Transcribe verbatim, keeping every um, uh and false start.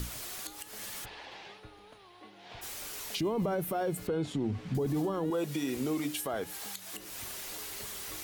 She wan buy five pencil, but the one wey dey no reach five.